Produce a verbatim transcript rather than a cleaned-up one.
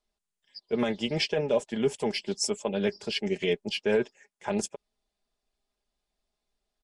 Wenn man Gegenstände auf die Lüftungsstütze von elektrischen Geräten stellt, kann es